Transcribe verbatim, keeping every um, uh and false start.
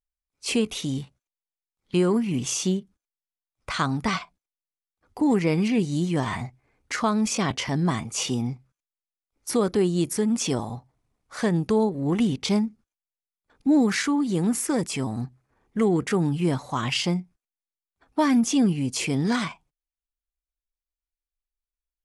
缺题，刘禹锡，唐代。故人日已远，窗下尘满勤。坐对一樽酒，恨多无力斟。木疏萤色迥，露重月华深。万径与群赖，